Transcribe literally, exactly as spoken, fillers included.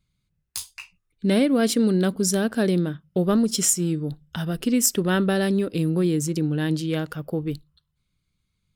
Naye lwaki mu nnaku za kalema oba mu kisiibo abakirisitu bambala nnyo engoye eziri mu langi ya kakobe?